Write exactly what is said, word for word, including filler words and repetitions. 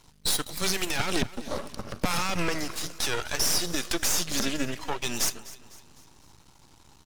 Ce composé minéral est paramagnétique, acide et toxique vis-à-vis des micro-organismes.